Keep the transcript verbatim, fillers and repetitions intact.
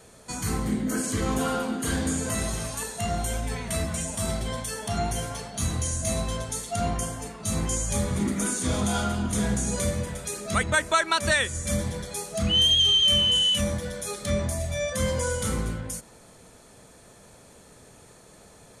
Pojď, pojď, pojď, Maty!